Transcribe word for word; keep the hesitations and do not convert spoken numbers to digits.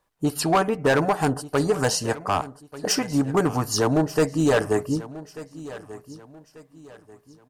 Yettwali-d ar Muḥend Ṭṭeyyeb ad as-yeqqar: Acu i d-yewwin bu tzammumt-agi ar dagi?